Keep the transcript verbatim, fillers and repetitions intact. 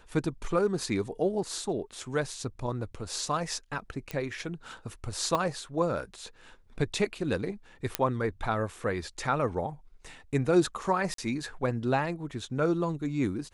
for diplomacy of all sorts rests upon the precise application of precise words, particularly, if one may paraphrase Talleyrand, in those crises when language is no longer used